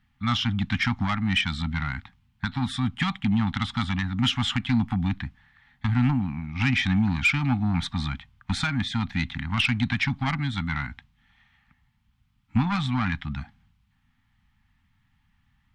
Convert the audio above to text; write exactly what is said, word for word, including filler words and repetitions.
Наших діточок в армію зараз забирають. Это вот тетки мне вот рассказывали, мы же вас хотели побыты. Я говорю, ну, женщины милые, что я могу вам сказать? Вы сами все ответили. Ваших деточок в армию забирают. Мы вас звали туда.